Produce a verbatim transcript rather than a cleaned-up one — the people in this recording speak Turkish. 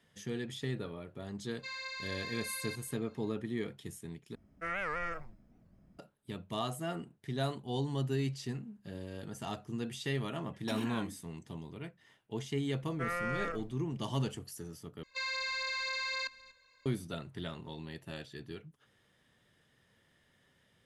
Şöyle bir şey de var. Bence e, evet strese sebep olabiliyor kesinlikle. Ya bazen plan olmadığı için e, mesela aklında bir şey var ama planlamamışsın onu tam olarak. O şeyi yapamıyorsun ve o durum daha da çok strese sokabilir. O yüzden planlı olmayı tercih ediyorum.